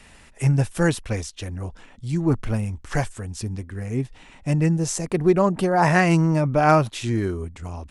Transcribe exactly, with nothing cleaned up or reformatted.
In the first place, General, you were playing preference in the grave, and in the second we don't care a hang about you, drawled